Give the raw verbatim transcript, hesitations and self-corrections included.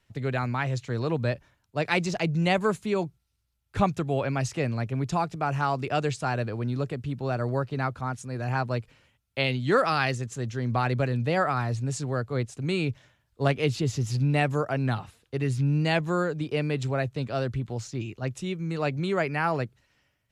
to go down my history a little bit, like I just, I'd never feel comfortable in my skin. Like, and we talked about how the other side of it, when you look at people that are working out constantly, that have like, in your eyes, it's the dream body, but in their eyes, and this is where it equates to me, like, it's just, it's never enough. It is never the image what I think other people see. Like, to even me, like me right now, like,